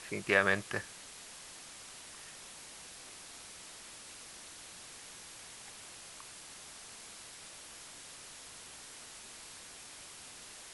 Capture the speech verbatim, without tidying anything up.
definitivamente.